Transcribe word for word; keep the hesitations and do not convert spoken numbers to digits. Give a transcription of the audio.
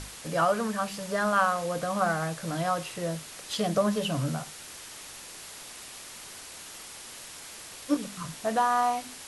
聊了这么长时间了，我等会儿可能要去吃点东西什么的。嗯，好，拜拜。